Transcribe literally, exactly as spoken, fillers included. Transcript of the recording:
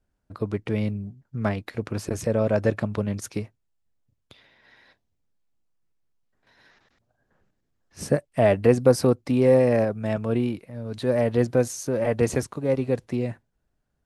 को between micro processor और other components के। सर एड्रेस बस होती है मेमोरी, जो एड्रेस बस एड्रेसेस को कैरी करती है।